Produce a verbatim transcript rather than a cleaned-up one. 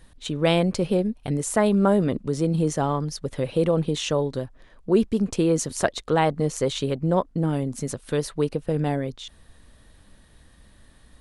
She ran to him, and the same moment was in his arms, with her head on his shoulder, weeping tears of such gladness as she had not known since the first week of her marriage.